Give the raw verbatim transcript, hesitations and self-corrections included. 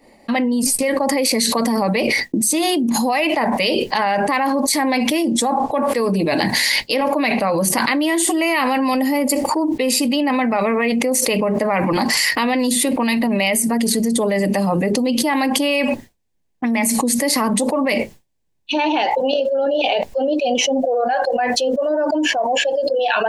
আমার নিজের কথাই শেষ কথা হবে, যে এই ভয়টাতে আহ, তারা হচ্ছে আমাকে জব করতেও দিবে না, এরকম একটা অবস্থা। আমি আসলে আমার মনে হয় যে খুব বেশি দিন আমার বাবার বাড়িতেও স্টে করতে পারবো না। আমার নিশ্চয়ই কোনো একটা মেস বা কিছুতে চলে যেতে হবে। তুমি কি আমাকে মেস খুঁজতে সাহায্য করবে? হ্যাঁ হ্যাঁ, তুমি এগুলো নিয়ে একদমই টেনশন করো না, তোমার যে কোনো রকম সমস্যাতে তুমি আমার